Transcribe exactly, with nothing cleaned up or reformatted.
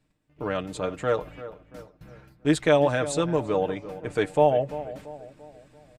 around inside the trailer. These cattle have some mobility. If they fall,